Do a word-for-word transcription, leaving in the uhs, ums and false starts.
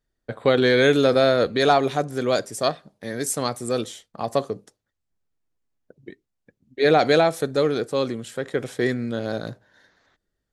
اكواليريلا ده بيلعب لحد دلوقتي صح؟ يعني لسه ما اعتزلش اعتقد. بي- بيلعب بيلعب في الدوري الايطالي، مش فاكر فين.